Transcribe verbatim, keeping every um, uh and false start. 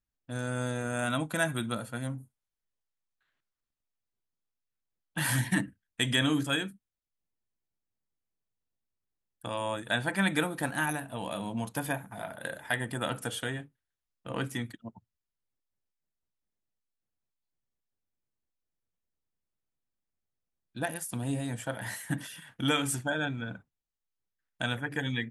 آه انا ممكن اهبط بقى، فاهم؟ الجنوبي طيب. طيب انا فاكر ان الجنوبي كان اعلى او او مرتفع، آه، حاجه كده اكتر شويه، فقلت يمكن هو. لا يا اسطى، ما هي هي مش فارقه. لا بس فعلا انا فاكر ان